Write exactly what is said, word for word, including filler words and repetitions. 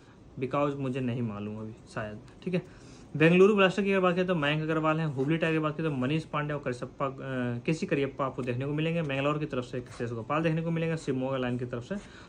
Because मुझे नहीं मालूम अभी शायद, ठीक है। बेंगलुरु ब्लास्टर की अगर बात करें तो मयंक अग्रवाल हैं। हुबली टाइगर की बात करें तो मनीष पांडे और करियप्पा केसी करियप्पा आपको देखने को मिलेंगे। मैंगलोर की तरफ से शेष गोपाल देखने को मिलेंगे। शिवमोगा लाइन की तरफ से